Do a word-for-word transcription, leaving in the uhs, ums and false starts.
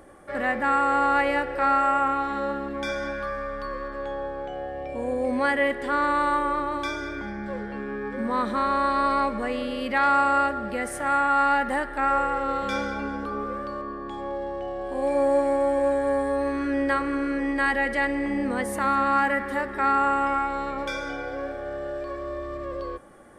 प्रदायका ओमर्था महावैराग्यसाधका ॐ नं नरजन्मसार्थका